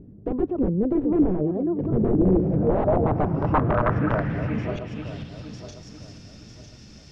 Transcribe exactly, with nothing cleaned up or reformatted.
Dapat не дозволяє.